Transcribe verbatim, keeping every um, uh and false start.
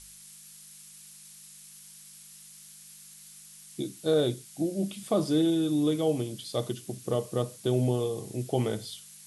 É, o, o que fazer legalmente, saca? Tipo, pra, pra ter uma, um comércio.